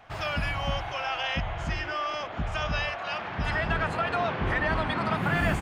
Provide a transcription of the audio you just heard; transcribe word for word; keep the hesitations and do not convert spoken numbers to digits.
Léo pour l'arrêt, sinon ça va être la...ディフェンダーがスライド。ヘレアの見事なプレーです。